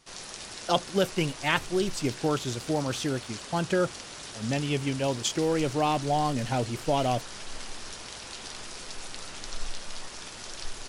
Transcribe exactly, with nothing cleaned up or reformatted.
uplifting athletes. He, of course, is a former Syracuse punter. And many of you know the story of Rob Long and how he fought off